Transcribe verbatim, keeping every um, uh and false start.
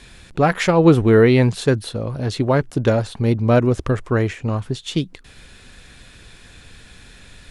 Blackshaw was weary and said so, as he wiped the dust made mud with perspiration off his cheek.